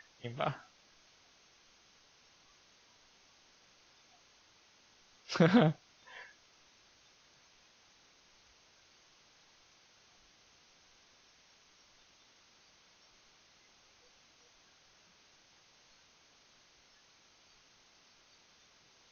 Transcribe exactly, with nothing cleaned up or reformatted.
明白。呵呵。